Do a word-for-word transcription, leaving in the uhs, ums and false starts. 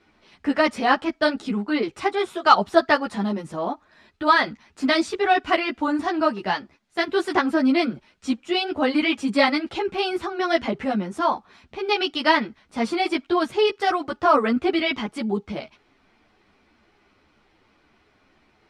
그가 제약했던 기록을 찾을 수가 없었다고 전하면서 또한 지난 십일월 팔일 본 선거 기간 산토스 당선인은 집주인 권리를 지지하는 캠페인 성명을 발표하면서 팬데믹 기간 자신의 집도 세입자로부터 렌트비를 받지 못해